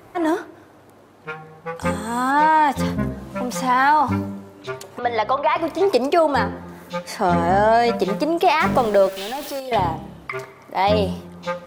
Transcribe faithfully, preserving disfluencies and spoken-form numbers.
Anh hả? À, không sao. Mình là con gái của Chính Chỉnh Chu mà. Trời ơi, chỉnh chính cái áp còn được nữa, nói chi là... Đây,